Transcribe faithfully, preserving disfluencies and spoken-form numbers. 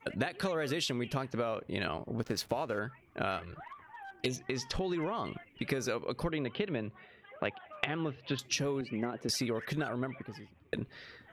that colorization we talked about, you know, with his father, um, is is totally wrong, because uh, according to Kidman, like Amleth just chose not to see, or could not remember because he's a kid.